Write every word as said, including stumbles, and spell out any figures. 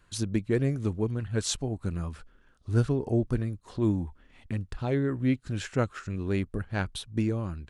The beginning the woman had spoken of, little opening clue, entire reconstruction lay perhaps beyond.